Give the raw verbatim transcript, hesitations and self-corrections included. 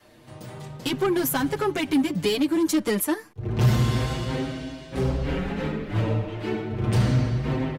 ఇప్పుడు నువ్వు సంతకం పెట్టింది దేని గురించో తెలుసా?